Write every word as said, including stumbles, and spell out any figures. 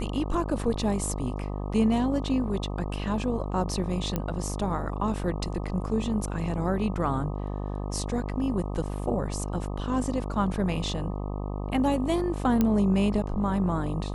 The epoch of which I speak, the analogy which a casual observation of a star offered to the conclusions I had already drawn, struck me with the force of positive confirmation, and I then finally made up my mind